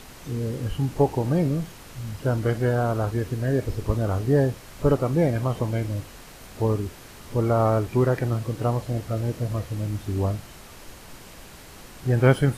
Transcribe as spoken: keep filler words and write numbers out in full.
eh, es un poco menos, o sea, en vez de a las diez y media pues se pone a las diez, pero también es más o menos, por, por la altura que nos encontramos en el planeta es más o menos igual. Y entonces